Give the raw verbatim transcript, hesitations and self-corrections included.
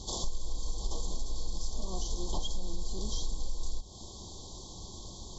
Спрашиваю, что не материшься?